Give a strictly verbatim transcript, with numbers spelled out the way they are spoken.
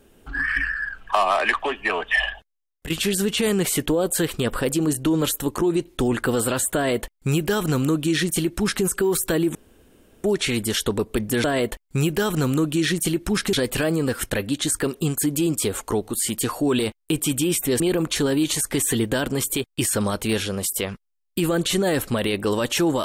а, легко сделать. При чрезвычайных ситуациях необходимость донорства крови только возрастает. Недавно многие жители Пушкинского встали в очереди, чтобы поддержать. Недавно многие жители Пушкина раненых в трагическом инциденте в Крокус-Сити-Холле. Эти действия с мером человеческой солидарности и самоотверженности. Иван Чинаев, Мария Головачева.